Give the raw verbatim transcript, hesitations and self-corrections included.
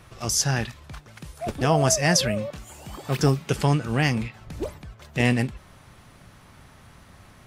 outside, but no one was answering until the phone rang, and an